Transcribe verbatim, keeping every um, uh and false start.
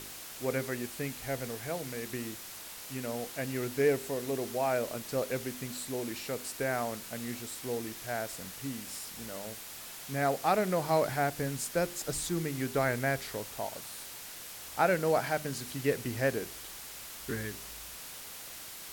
whatever you think heaven or hell may be, you know, and you're there for a little while until everything slowly shuts down and you just slowly pass in peace, you know. Now, I don't know how it happens. That's assuming you die a natural cause. I don't know what happens if you get beheaded. Right.